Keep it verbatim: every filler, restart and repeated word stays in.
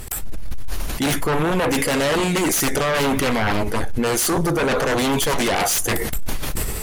Il comune di Canelli si trova in Piemonte, nel sud della provincia di Asti.